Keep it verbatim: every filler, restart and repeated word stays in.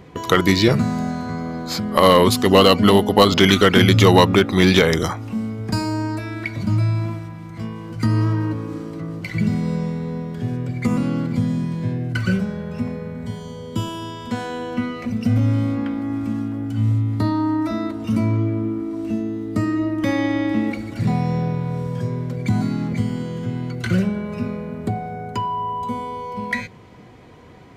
कर दीजिए। उसके बाद आप लोगों के पास डेली का डेली जॉब अपडेट मिल जाएगा।